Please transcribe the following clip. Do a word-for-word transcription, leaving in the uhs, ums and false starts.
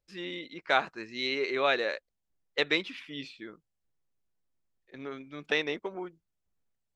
e, e cartas. E, e olha, é bem difícil. Não, não tem nem como.